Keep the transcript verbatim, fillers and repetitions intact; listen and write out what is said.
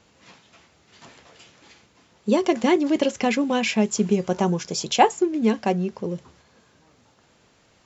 Я когда-нибудь расскажу Маше о тебе, потому что сейчас у меня каникулы.